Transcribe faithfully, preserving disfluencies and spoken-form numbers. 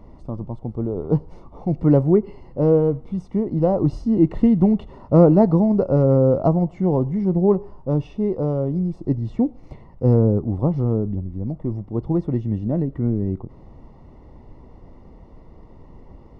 Ça, je pense qu'on peut le, on peut l'avouer, euh, puisqu'il a aussi écrit donc euh, la grande euh, aventure du jeu de rôle euh, chez euh, Inis Éditions, euh, ouvrage euh, bien évidemment que vous pourrez trouver sur les Imaginales et que... Et,